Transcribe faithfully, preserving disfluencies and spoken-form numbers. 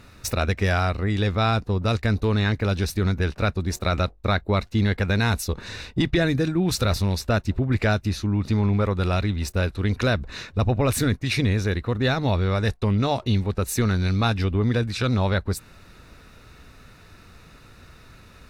Strade che ha rilevato dal Cantone anche la gestione del tratto di strada tra Quartino e Cadenazzo. I piani dell'Ustra sono stati pubblicati sull'ultimo numero della rivista del Touring Club. La popolazione ticinese, ricordiamo, aveva detto no in votazione nel maggio duemiladiciannove a questo